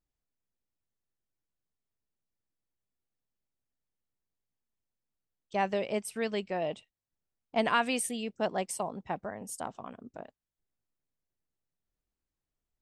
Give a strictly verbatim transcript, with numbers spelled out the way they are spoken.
Yeah, it's really good. And obviously you put like salt and pepper and stuff on them, but